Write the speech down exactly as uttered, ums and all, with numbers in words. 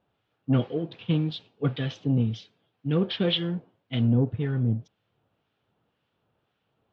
No old kings or destinies, no treasure and no pyramids.